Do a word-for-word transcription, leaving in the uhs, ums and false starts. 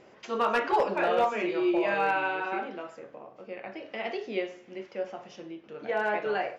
No, but Michael loves Singapore. Yeah. He really loves Singapore. Okay, I think I think he has lived here sufficiently to like. Yeah, to of, like